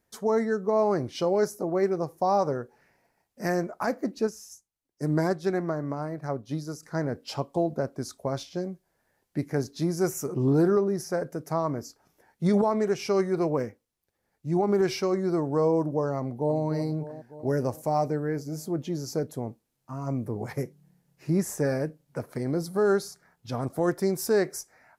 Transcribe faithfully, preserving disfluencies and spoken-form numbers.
where you're going. Show us the way to the Father. And I could just imagine in my mind how Jesus kind of chuckled at this question, because Jesus literally said to Thomas, you want me to show you the way? You want me to show you the road where I'm going, where the Father is? This is what Jesus said to him. I'm the way. He said the famous verse, John fourteen six,